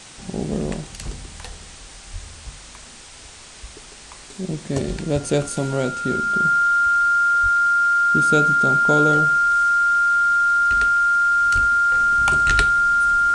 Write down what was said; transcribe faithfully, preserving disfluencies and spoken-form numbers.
overall. Okay, let's add some red here too. Reset it on color.